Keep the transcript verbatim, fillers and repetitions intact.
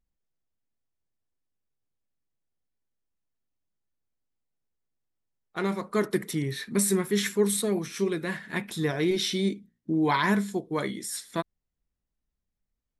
انا فكرت كتير بس مفيش فرصة، والشغل ده اكل عيشي وعارفه كويس.